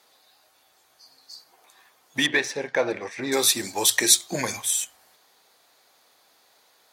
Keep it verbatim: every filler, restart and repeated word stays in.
Vive cerca de los ríos y en bosques húmedos.